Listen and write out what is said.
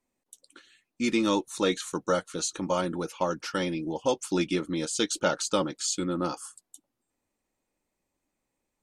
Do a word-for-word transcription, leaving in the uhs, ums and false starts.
Eating oat flakes for breakfast combined with hard training will hopefully give me a six-pack stomach soon enough.